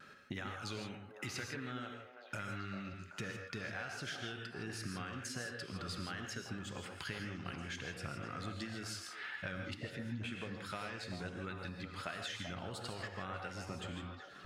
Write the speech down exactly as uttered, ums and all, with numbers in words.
Ja, also ich sage immer, ähm, der, der erste Schritt ist Mindset und das Mindset muss auf Premium eingestellt sein. Also dieses, ähm, ich definiere mich über den Preis und werde über die Preisschiene austauschbar, das ist natürlich